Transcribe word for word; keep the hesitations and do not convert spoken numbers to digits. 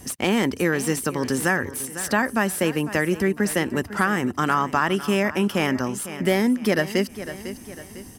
and irresistible desserts. Start by saving thirty-three percent with Prime on all body care and candles. Then get a fifty